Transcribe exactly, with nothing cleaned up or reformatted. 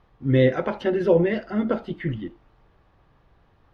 mais appartient désormais à un particulier.